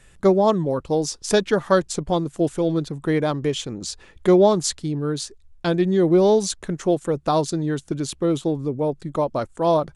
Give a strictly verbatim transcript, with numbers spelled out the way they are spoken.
Go on, mortals, set your hearts upon the fulfillment of great ambitions. Go on, schemers, and in your wills, control for a thousand years the disposal of the wealth you got by fraud.